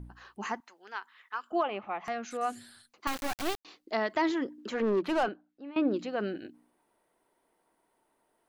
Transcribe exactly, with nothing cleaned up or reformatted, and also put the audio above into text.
我还读呢。然后过了一会儿，他就说，他说，哎，呃，但是就是你这个，因为你这个